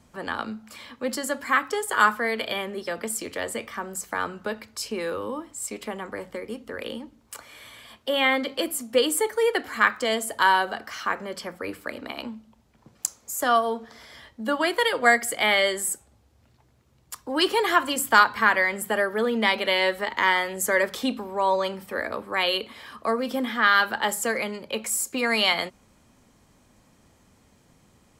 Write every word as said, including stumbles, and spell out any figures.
which is a practice offered in the Yoga Sutras. It comes from book two, sutra number thirty-three. And it's basically the practice of cognitive reframing. So the way that it works is we can have these thought patterns that are really negative and sort of keep rolling through, right? Or we can have a certain experience